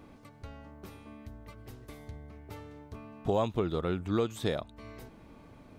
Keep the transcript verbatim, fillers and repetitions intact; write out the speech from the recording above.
보안 폴더를 눌러주세요.